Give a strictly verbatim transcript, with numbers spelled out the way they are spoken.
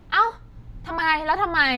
เอ้าทำไมแล้วทำไม